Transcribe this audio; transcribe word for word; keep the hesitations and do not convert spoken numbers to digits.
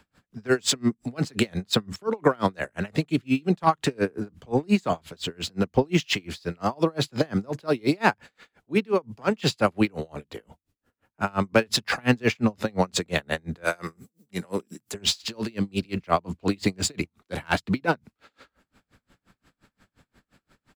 there's some, once again, some fertile ground there. And I think if you even talk to the police officers and the police chiefs and all the rest of them, they'll tell you, yeah, we do a bunch of stuff we don't want to do. Um, but it's a transitional thing once again. And, um, you know, there's still the immediate job of policing the city that has to be done.